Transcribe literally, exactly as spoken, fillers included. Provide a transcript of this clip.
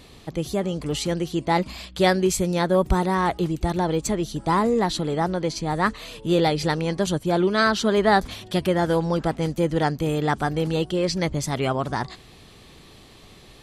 Estrategia de inclusión digital que han diseñado para evitar la brecha digital, la soledad no deseada y el aislamiento social. Una soledad que ha quedado muy patente durante la pandemia y que es necesario abordar.